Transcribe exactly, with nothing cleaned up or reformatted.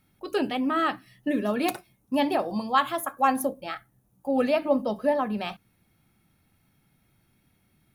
กูตื่นเต้นมากหรือเราเรียกงั้นเดี๋ยวมึงว่าถ้าสักวันศุกร์เนี้ยกูเรียกรวมตัวเพื่อนเราดีไหม